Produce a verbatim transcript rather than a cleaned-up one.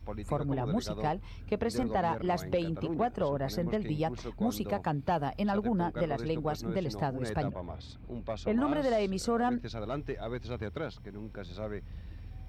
fórmula musical que presentará las veinticuatro horas del día música cantada en alguna de las lenguas del Estado español. El nombre de la emisora... A veces adelante, a veces hacia atrás, que nunca se sabe